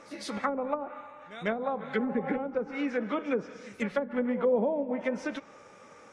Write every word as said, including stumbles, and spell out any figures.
Subhanallah. May Allah grant us ease and goodness. In fact, when we go home, we can sit